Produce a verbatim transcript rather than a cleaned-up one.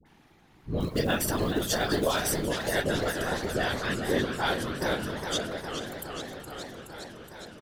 ممکن است تمام دوچرخه با هزینه کردن و تغییر در منزل ارزان‌تر شود.